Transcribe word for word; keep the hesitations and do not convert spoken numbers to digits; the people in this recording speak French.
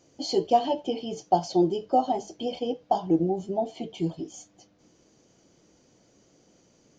se caractérise par son décor inspiré par le mouvement futuriste.